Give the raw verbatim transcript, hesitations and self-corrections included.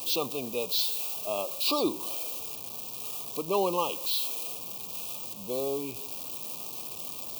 something that's uh, true, but no one likes. They